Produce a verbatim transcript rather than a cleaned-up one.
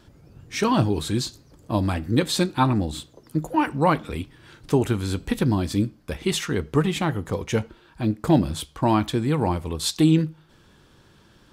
Shire horses are magnificent animals and quite rightly thought of as epitomising the history of British agriculture and commerce prior to the arrival of steam,